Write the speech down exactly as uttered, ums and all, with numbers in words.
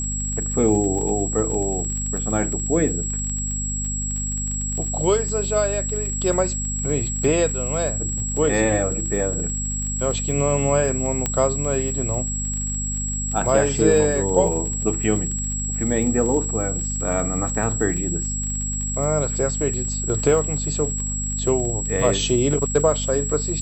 que foi o, o, o personagem do Coisa? O Coisa já é aquele que é mais pedra, não é? O Coisa, é, o de pedra. Eu acho que não, não é, no, no caso não é ele, não. Ah, mas é... do, qual... do filme. O filme é In the Lost Lands, uh, nas Terras Perdidas. Ah, nas Terras Perdidas. Eu até não sei se eu, se eu é, baixei ele, eu vou até baixar ele pra assistir.